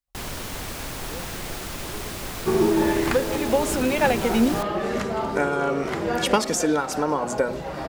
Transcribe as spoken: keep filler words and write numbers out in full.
Votre plus beau souvenir à l'Académie? Euh, je pense que c'est le lancement Mardi Donne.